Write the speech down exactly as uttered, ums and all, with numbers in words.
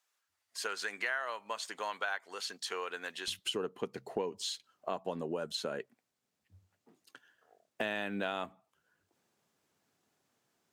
So Zangaro must have gone back, listened to it, and then just sort of put the quotes up on the website. And uh,